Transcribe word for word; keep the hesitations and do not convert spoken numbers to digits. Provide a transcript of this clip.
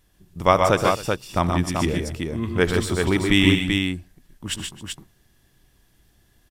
dvadsať, dvadsať tam vždycky je. Vieš, to sú slipy. Už, už,